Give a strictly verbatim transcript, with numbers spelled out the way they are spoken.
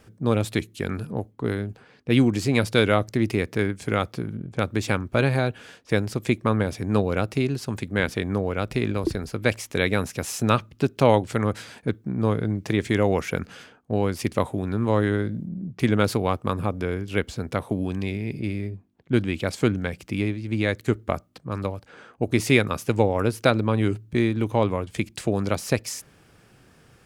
några stycken och eh, det gjordes inga större aktiviteter för att, för att bekämpa det här. Sen så fick man med sig några till som fick med sig några till och sen så växte det ganska snabbt ett tag för no, ett, no, tre, fyra år sedan. Och situationen var ju till och med så att man hade representation i, i Ludvikas fullmäktige via ett kuppat mandat. Och i senaste valet ställde man ju upp i lokalvalet, fick tvåhundrasex